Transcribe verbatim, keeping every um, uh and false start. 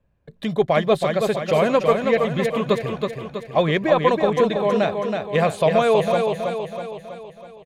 ବ୍ୟକ୍ତିଙ୍କୁ ପାଇବା ସକାଶେ ଚୟନ ପ୍ରକ୍ରିୟାଟି ବିସ୍ତୃତ ଥିଲା। ଆଉ ଏବେ ଆପଣ କହୁଛନ୍ତି କଣ ନା ଏହା ସମୟ ଓ